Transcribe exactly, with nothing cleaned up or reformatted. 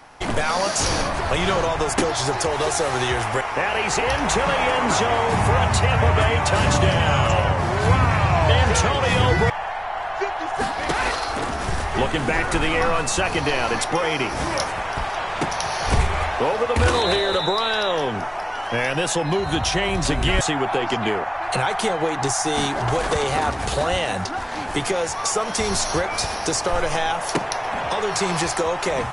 Balance. Well, you know what all those coaches have told us over the years, Brent. And he's into the end zone for a Tampa Bay touchdown. Wow. Antonio Brady. Looking back to the air on second down. It's Brady. Over the middle here to Brown. And this will move the chains again. See what they can do. And I can't wait to see what they have planned. Because some teams script to start a half. Other teams just go, okay.